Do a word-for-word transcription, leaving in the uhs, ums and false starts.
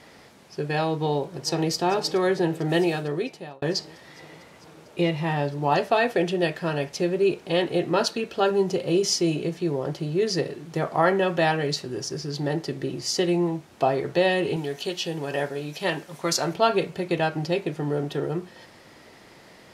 It's available at Sony Style stores and from many other retailers. It has Wi-Fi for internet connectivity, and it must be plugged into A C if you want to use it. There are no batteries for this. This is meant to be sitting by your bed, in your kitchen, whatever. You can, of course, unplug it, pick it up, and take it from room to room.